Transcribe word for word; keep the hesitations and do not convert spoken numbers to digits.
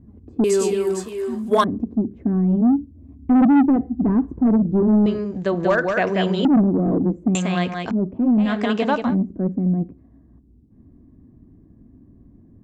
to want to keep trying. And I think that that's part of doing the work, the work that we that need in the world is saying, saying like, like, okay, I'm not going to give up on this person. Like,